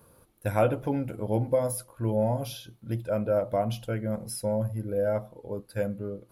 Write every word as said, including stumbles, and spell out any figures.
Der Haltepunkt Rombas-Coulanges liegt an der Bahnstrecke Saint-Hilaire–Autemple.